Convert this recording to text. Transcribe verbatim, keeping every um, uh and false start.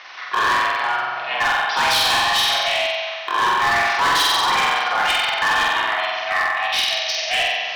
Um, you know, place around this really uh, very flexible and of course you can mount it underneath your H D T V.